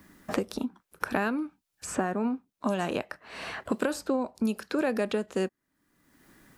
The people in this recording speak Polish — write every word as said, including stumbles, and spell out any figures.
Tyki, krem, serum, olejek. Po prostu niektóre gadżety